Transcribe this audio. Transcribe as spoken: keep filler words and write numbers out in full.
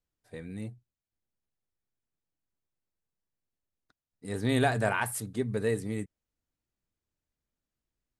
فاهمني؟ يا زميلي لا، ده العدس بالجبه ده يا زميلي.